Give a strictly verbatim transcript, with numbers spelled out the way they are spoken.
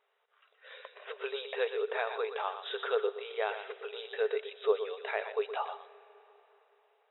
斯普利特犹太会堂是克罗地亚斯普利特的一座犹太会堂。